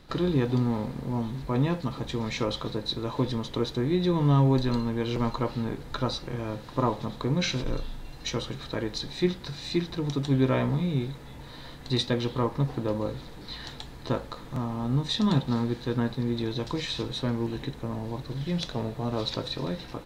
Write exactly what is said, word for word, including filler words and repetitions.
Крылья, я думаю, вам понятно. Хочу вам еще раз сказать. Заходим в устройство видео, наводим, нажимаем красной, крас, э, правой кнопкой мыши. Еще раз хочу повториться. Фильтр, фильтры вот тут выбираем, и здесь также правой кнопкой добавить. Так, э, ну все, наверное, на этом видео закончится. С вами был Дакит, канал World of Games. Кому понравилось, ставьте лайки.